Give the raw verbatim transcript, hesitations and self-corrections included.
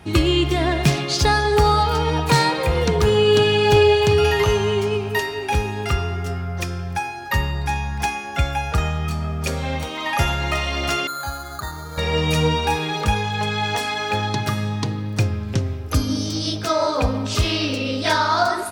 你的伤我爱你。一共是有